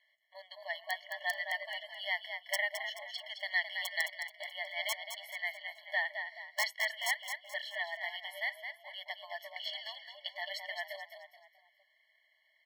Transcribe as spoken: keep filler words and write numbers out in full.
Munduko hainbat lurraldeetako irudiak gerrako suntsiketan agienak herrialdearen izena ezartuta. Bastardian, pertsona bat ageri zen, horietako batzuk isildu eta beste batzuk.